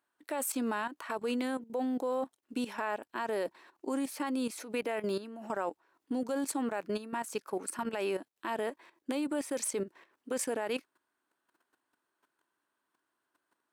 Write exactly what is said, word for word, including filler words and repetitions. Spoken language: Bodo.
कासिमआ थाबैनो बंग', बिहार आरो उरिछानि सुबेदारनि महराव मुगल सम्राटनि मासिखौ सामलायो आरो नै बोसोरसिम बोसोरारि